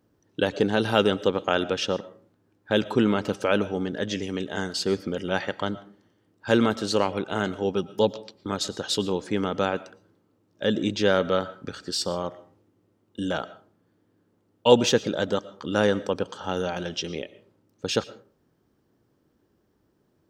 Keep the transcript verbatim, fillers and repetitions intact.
لكن هل هذا ينطبق على البشر؟ هل كل ما تفعله من أجلهم الآن سيثمر لاحقا؟ هل ما تزرعه الآن هو بالضبط ما ستحصده فيما بعد؟ الإجابة باختصار لا، أو بشكل أدق لا ينطبق هذا على الجميع. فشخص